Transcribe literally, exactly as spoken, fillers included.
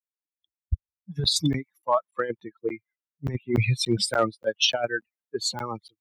The snake fought frantically, making hissing sounds that shattered the silence of